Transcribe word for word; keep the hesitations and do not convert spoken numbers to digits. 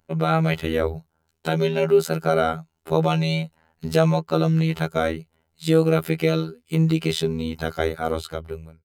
बा मायथाइयाव तामिलनाडु सरकारा भवानी जामक्कलमनि थाखाय जिअग्राफिकेल इन्डिकेशननि थाखाय आरज गाबदोंमोन।